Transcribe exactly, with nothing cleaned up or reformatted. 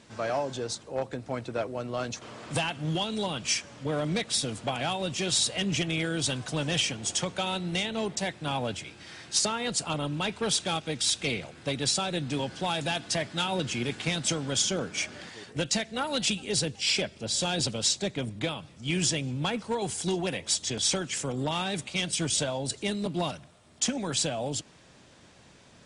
Biologists all can point to that one lunch. That one lunch where a mix of biologists, engineers, and clinicians took on nanotechnology. Science on a microscopic scale. They decided to apply that technology to cancer research. The technology is a chip the size of a stick of gum, using microfluidics to search for live cancer cells in the blood, tumor cells,